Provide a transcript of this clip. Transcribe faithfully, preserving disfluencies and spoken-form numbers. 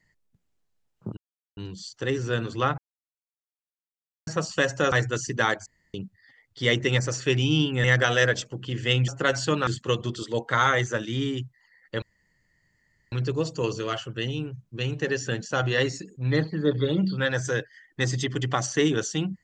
uns três anos lá. Essas festas mais da cidade, assim, que aí tem essas feirinhas, tem a galera, tipo, que vende os tradicionais, os produtos locais ali. É muito gostoso, eu acho bem, bem interessante, sabe? Aí, se- nesses eventos, né, nessa, nesse tipo de passeio, assim,